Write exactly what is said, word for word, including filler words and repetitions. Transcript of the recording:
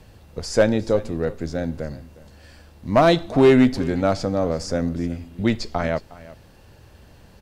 a senator to represent them. My query to the National Assembly, which I have